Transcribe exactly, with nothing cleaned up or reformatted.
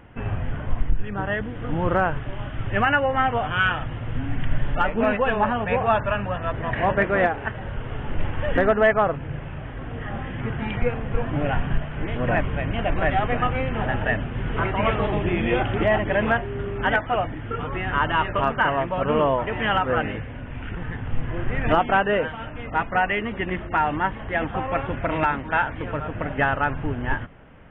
lima ribu murah. Yang mana bawa mahal, Bo? Mahal. Lagu gue yang mahal, Bo. Pego aturan bukan rap. Oh, pego ya. Pego dua ekor. Ketiga murah. Ini murah. Ini ada keren. Apa yang pakai ini? Ada keren. Iya, ini keren banget. Ada apa loh? Ada apa besar. Dia punya Laprade. Laprade. Laprade ini jenis palmas yang super super langka, super super jarang punya.